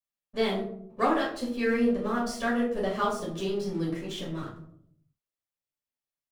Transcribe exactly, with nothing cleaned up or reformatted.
Then, brought up to fury, the mob started for the house of James and Lucretia Mott.